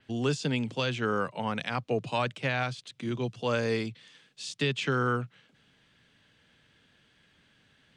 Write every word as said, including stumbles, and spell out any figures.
listening pleasure on Apple Podcast, Google Play, Stitcher,